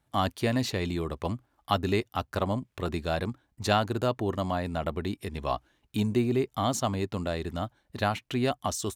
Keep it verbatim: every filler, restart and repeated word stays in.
ആഖ്യാനശൈലിയോടൊപ്പം അതിലെ അക്രമം, പ്രതികാരം, ജാഗ്രതാപൂർണ്ണമായ നടപടി എന്നിവ ഇന്ത്യയിലെ ആ സമയത്തുണ്ടായിരുന്ന രാഷ്ട്രീയ അസ്വസ്ഥതകളെ